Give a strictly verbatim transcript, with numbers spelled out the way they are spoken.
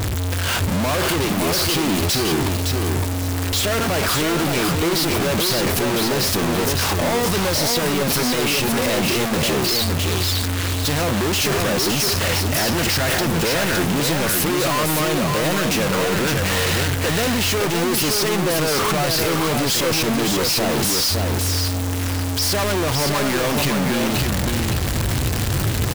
Marketing is key too. Start by creating a basic website for your listing with all the necessary information and images. To help boost your presence, add an attractive banner using a free online banner generator, and then be sure to use the same banner across any of your social media sites. Selling a home on your own can be